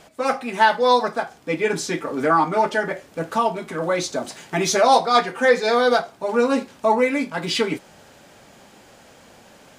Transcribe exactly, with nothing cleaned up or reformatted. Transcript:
fucking have well over that. They did them secretly. They're on military base. They're called nuclear waste dumps. And he said, oh God, you're crazy. Oh really? Oh really? I can show you.